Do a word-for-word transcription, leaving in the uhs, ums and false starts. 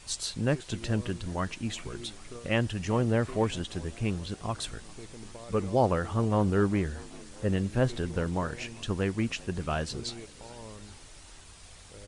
next attempted to march eastwards, and to join their forces to the king's at Oxford. But Waller hung on their rear, and infested their march till they reached the Devizes.